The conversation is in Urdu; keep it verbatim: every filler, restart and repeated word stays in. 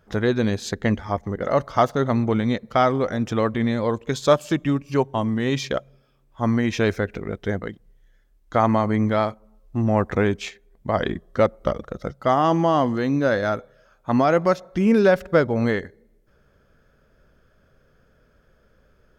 چلے نے سیکنڈ ہاف میں کرا. اور خاص کر ہم بولیں گے کارلو انچیلوٹی نے اور اس کے سبسٹیٹیوٹ جو ہمیشہ ہمیشہ افیکٹو رہتے ہیں بھائی, کاماونگا, مودریچ, بھائی قتل قتل کاماونگا. یار ہمارے پاس تین لیفٹ بیک ہوں گے,